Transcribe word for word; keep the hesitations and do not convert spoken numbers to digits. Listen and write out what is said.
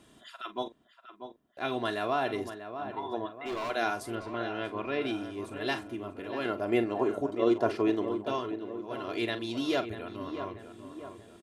Yo tampoco, yo tampoco hago malabares. malabares como te digo, ahora hace una semana no voy a correr y es una lástima, pero bueno, también hoy, justo hoy está lloviendo un montón. Bueno, era mi día, pero no, no,